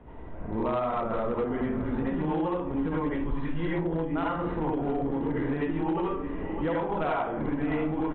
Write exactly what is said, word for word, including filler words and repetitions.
La, da campanha do presidente Lula, extremamente positivo, nada se provou contra o presidente Lula, e ao contrário, o presidente Lula